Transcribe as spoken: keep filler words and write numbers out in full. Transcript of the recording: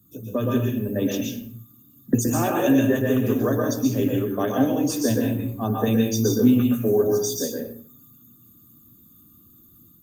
to the budget in the nation. It's time to end the decades of reckless behavior by only spending on things that we can afford to spend.